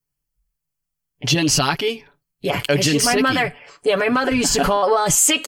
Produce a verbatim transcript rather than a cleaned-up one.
Jen Psaki? Yeah. Oh, Jen she, my Psaki. mother, yeah, my mother used to call it, well, sick,